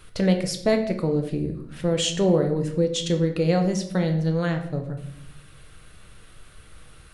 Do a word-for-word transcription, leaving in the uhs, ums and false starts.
to make a spectacle of you, for a story with which to regale his friends and laugh over.